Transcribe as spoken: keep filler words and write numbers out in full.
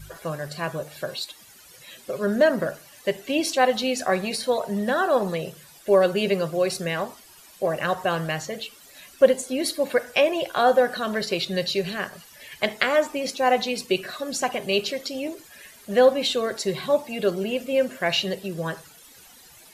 phone or tablet first. But remember that these strategies are useful not only for leaving a voicemail or an outbound message, but it's useful for any other conversation that you have. And as these strategies become second nature to you, they'll be sure to help you to leave the impression that you want